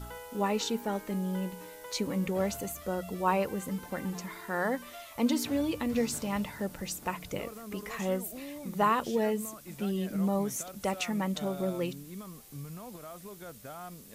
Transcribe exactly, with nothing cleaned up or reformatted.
why she felt the need to endorse this book, why it was important to her, and just really understand her perspective, because that was the most detrimental relation